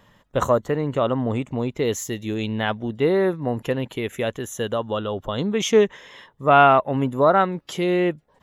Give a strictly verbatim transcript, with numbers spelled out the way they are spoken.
به خاطر اینکه حالا محیط محیط استدیویی نبوده ممکنه کیفیت صدا بالا و پایین بشه و امیدوارم که